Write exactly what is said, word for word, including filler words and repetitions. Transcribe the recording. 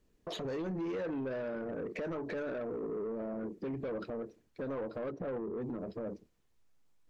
تقريبا دي هي ال- كان وكان وتلك واخواتها، كان واخواتها وابن اخواتها.